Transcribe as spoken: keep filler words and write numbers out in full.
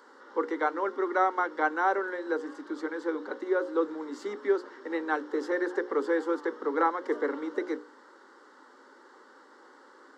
porque ganó el programa, ganaron las instituciones educativas, los municipios, en enaltecer este proceso, este programa que permite que